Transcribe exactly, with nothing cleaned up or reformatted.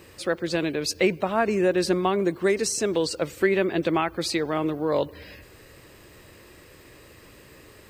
Representatives, a body that is among the greatest symbols of freedom and democracy around the world.